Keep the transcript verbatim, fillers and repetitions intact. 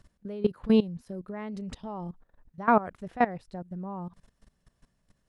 Lady Queen, so grand and tall, thou art the fairest of them all.